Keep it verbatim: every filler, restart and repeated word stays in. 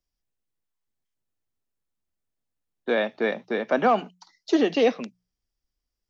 对对对，反正就是这也很